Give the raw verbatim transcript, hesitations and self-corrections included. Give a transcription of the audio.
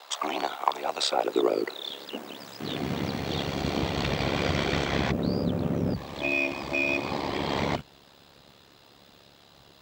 It's greener on the other side of the road.